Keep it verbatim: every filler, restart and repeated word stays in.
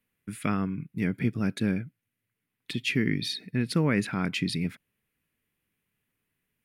um, you know, people had to to choose, and it's always hard choosing. If